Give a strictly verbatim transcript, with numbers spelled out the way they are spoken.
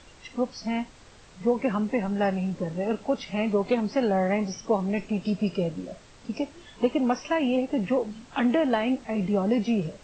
कुछ ग्रुप्स हैं जो कि हम पे हमला नहीं कर रहे और कुछ हैं जो कि हमसे लड़ रहे हैं, जिसको हमने टीटीपी कह दिया, ठीक है। लेकिन मसला ये है कि जो अंडरलाइंग आइडियोलॉजी है